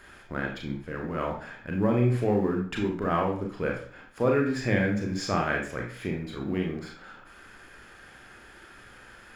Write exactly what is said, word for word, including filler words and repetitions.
plant in farewell, and running forward to a brow of the cliff, fluttered his hands at his sides like fins or wings.